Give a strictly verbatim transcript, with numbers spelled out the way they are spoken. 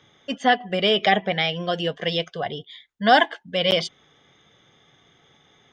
Bakoitzak bere ekarpena egingo dio proiektuari, nork bere eskutik.